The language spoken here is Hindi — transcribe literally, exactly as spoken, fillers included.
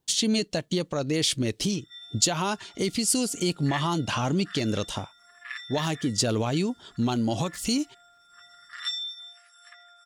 पश्चिमी तटीय प्रदेश में थी, जहां एफिसुस एक महान धार्मिक केंद्र था। वहां की जलवायु मनमोहक थी